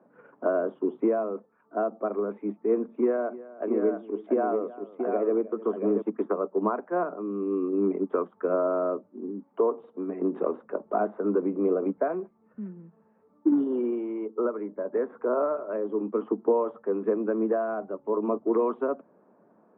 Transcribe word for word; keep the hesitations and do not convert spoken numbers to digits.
eh, social, eh, per l'assistència a nivell social, a gairebé tots els municipis de la comarca, menys els que, tots, menys els que passen de vint mil habitants. Mm. I la veritat és que és un pressupost que ens hem de mirar de forma curosa